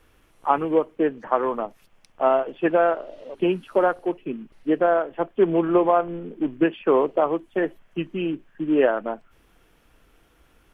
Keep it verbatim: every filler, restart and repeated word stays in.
আনুগত্যের ধারণা, সেটা চেঞ্জ করা কঠিন। যেটা সবচেয়ে মূল্যবান উদ্দেশ্য তা হচ্ছে স্থিতি ফিরিয়ে আনা।